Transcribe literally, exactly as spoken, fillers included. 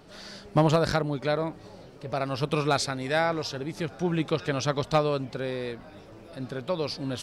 Vamos a dejar muy claro que para nosotros la sanidad, los servicios públicos que nos ha costado entre, entre todos un esfuerzo,